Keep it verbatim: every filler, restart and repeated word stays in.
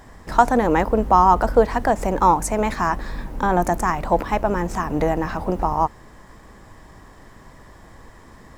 ข้อเสนอไหมคุณปอก็คือถ้าเกิดเซ็นออกใช่ไหมคะเอ่อเราจะจ่ายทบให้ประมาณสามเดือนนะคะคุณปอ